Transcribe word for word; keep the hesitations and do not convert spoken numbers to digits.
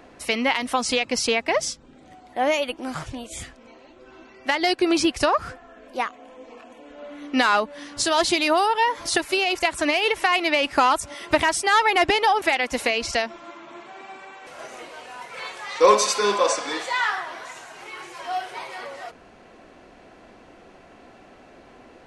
Vinden en van Circus Circus? Dat weet ik nog niet. Wel leuke muziek, toch? Ja. Nou, zoals jullie horen, Sophie heeft echt een hele fijne week gehad. We gaan snel weer naar binnen om verder te feesten. Doodse stilte alstublieft.